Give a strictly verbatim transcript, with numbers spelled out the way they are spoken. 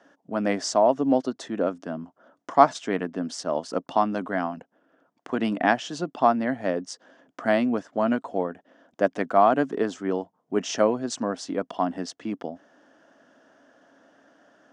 when they saw the multitude of them, prostrated themselves upon the ground, putting ashes upon their heads, praying with one accord, that the God of Israel would show his mercy upon his people.